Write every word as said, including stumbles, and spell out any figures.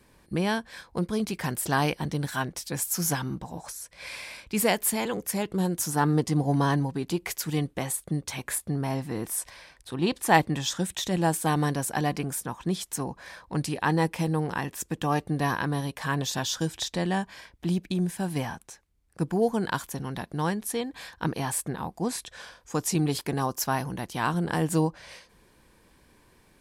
mehr und bringt die Kanzlei an den Rand des Zusammenbruchs. Diese Erzählung zählt man zusammen mit dem Roman Moby Dick zu den besten Texten Melvilles. Zu Lebzeiten des Schriftstellers sah man das allerdings noch nicht so und die Anerkennung als bedeutender amerikanischer Schriftsteller blieb ihm verwehrt. Geboren achtzehnhundertneunzehn, am ersten August, vor ziemlich genau zweihundert Jahren also,